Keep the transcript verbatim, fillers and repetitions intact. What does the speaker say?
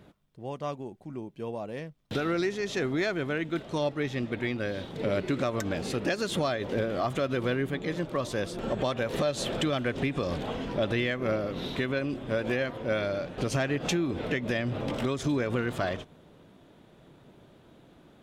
The relationship, we have a very good cooperation between the uh, two governments. So that is why uh, after the verification process, about the first two hundred people, uh, they have uh, given, uh, they have uh, decided to take them, those who were verified.